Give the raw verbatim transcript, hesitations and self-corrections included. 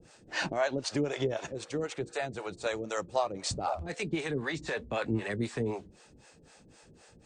All right, let's do it again. As George Costanza would say when they're applauding, stop. I think you hit a reset button and everything